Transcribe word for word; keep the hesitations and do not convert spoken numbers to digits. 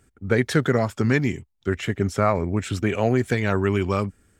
they took it off the menu, their chicken salad, which was the only thing I really loved